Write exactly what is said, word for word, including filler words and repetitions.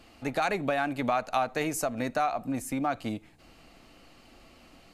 आधिकारिक बयान की बात आते ही सब नेता अपनी सीमा की